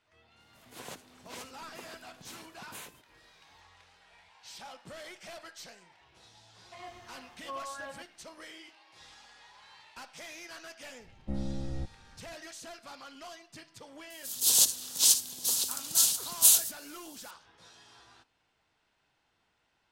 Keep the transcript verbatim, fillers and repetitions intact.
For the Lion of Judah shall break every chain and give us the victory again and again. Tell yourself, I'm anointed to win. I'm not called as a loser.